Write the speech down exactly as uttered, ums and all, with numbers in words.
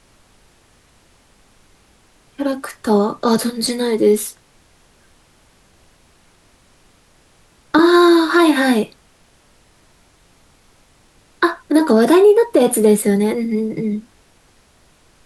キャラクター、あ、存じないです。ああ、はいはい。あ、なんか話題になったやつですよね。うんうんうん。